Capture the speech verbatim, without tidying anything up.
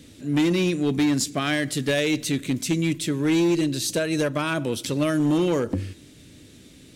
Many will be inspired today to continue to read and to study their Bibles, to learn more